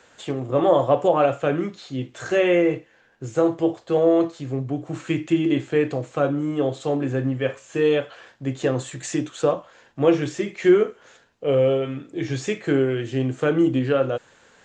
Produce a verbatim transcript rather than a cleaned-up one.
qui ont vraiment un rapport à la famille qui est très important, qui vont beaucoup fêter les fêtes en famille, ensemble, les anniversaires, dès qu'il y a un succès, tout ça. Moi, je sais que, euh, je sais que j'ai une famille déjà là.